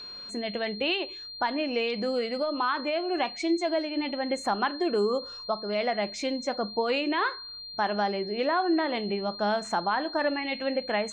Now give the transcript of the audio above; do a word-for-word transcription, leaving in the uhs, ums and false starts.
చేసినటువంటి పని లేదు. ఇదిగో మా దేవుడు రక్షించగలిగినటువంటి సమర్థుడు, ఒకవేళ రక్షించకపోయినా పర్వాలేదు. ఇలా ఉండాలండి ఒక సవాలుకరమైనటువంటి క్రైస్తవ